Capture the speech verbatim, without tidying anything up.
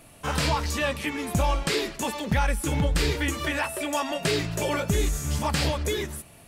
À croire que j'ai un gremlins dans le hit. Pose ton garé sur mon hit. Fais une fellation à mon hit. Pour le hit, j'vois trop de hits.